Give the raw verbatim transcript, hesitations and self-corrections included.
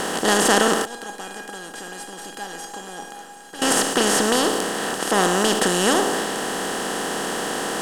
lanzaron otro par de producciones musicales como Peace, Peace Me, From Me to You,